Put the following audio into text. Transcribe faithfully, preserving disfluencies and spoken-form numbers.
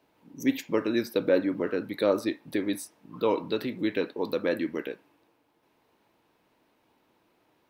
which button is the menu button, because it, there is no, nothing written on the menu button.